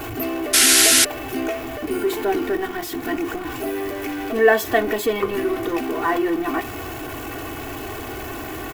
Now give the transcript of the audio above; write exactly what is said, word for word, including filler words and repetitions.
Gustuhan to ng husband ko. Yung last time kasi na niluto ko, ayaw niya kasi